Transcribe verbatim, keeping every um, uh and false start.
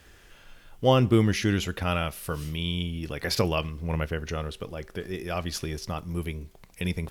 One, boomer shooters are kind of, for me, like I still love them, one of my favorite genres, but like it, obviously it's not moving anything